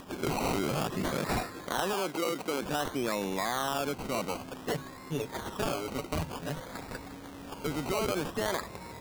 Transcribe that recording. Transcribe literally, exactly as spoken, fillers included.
I know a girl's gonna cause me a lot of trouble. There's a girl on the center.